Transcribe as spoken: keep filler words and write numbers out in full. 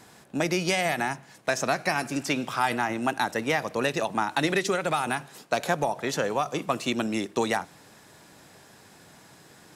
ไม่ได้แย่นะแต่สถานการณ์จริงๆภายในมันอาจจะแย่กว่าตัวเลขที่ออกมาอันนี้ไม่ได้ช่วยรัฐบาลนะแต่แค่บอกเฉยๆว่าบางทีมันมีตัวอย่าง